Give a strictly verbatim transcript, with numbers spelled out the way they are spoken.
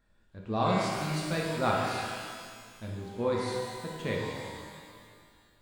At last he spake thus, and his voice a check.